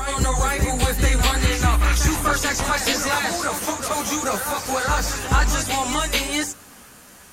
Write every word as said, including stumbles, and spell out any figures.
On the right, who if they running up? Shoot first, ask questions last. Who the fuck told you to fuck with us? I just want money. It's